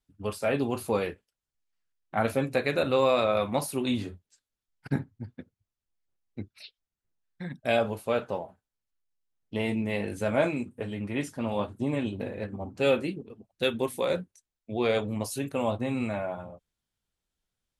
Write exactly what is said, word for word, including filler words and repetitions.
بورسعيد وبور فؤاد. عارف انت كده اللي هو مصر وايجيبت. آه بور فؤاد طبعا. لان زمان الانجليز كانوا واخدين ال- المنطقه دي، منطقه بور فؤاد، والمصريين كانوا واخدين